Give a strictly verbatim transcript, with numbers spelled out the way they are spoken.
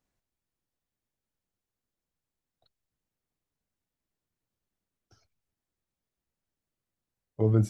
Aber wenn es